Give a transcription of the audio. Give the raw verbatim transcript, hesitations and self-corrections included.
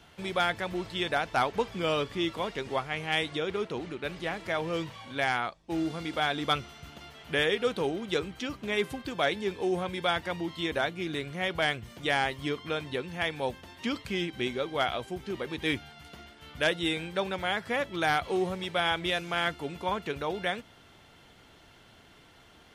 u hai ba Campuchia đã tạo bất ngờ khi có trận hòa hai hai với đối thủ được đánh giá cao hơn là u hai ba Liban. Để đối thủ dẫn trước ngay phút thứ bảy nhưng u hai ba Campuchia đã ghi liền hai bàn và vượt lên dẫn hai một trước khi bị gỡ hòa ở phút thứ bảy mươi tư. Đại diện Đông Nam Á khác là u hai ba Myanmar cũng có trận đấu đáng